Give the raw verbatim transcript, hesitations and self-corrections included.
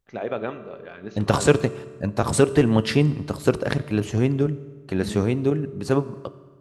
لعيبه جامده يعني لسه انت معانا. خسرت انت خسرت الماتشين، انت خسرت اخر كلاسيوهين دول، كلاسيوهين دول بسبب